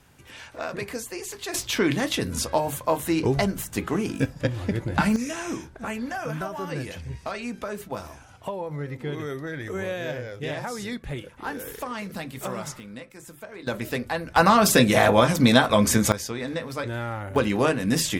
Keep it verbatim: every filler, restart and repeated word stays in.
Uh, because these are just true legends of, of the Ooh. nth degree. Oh, my goodness. I know, I know. Another How are legend. you? Are you both well? Oh, I'm really good. We're really well. Yeah. Yeah. yeah. How are you, Pete? I'm fine, thank you for asking, Nick. It's a very lovely thing. And and I was saying, yeah, well, it hasn't been that long since I saw you. And Nick was like, no. well, you weren't in this studio.